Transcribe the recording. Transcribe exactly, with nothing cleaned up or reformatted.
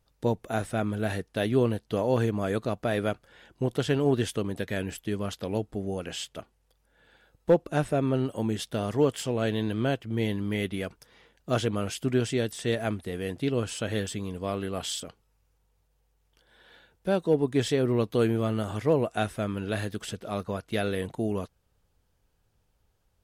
Pop F M lähettää juonettua ohjelmaa joka päivä, mutta sen uutistoiminta käynnistyy vasta loppuvuodesta. Pop F M:n omistaa ruotsalainen Mad Men Media. Aseman studio sijaitsee M T V:n tiloissa Helsingin Vallilassa. Pääkaupunkiseudulla toimivan Roll F M:n lähetykset alkavat jälleen kuulua.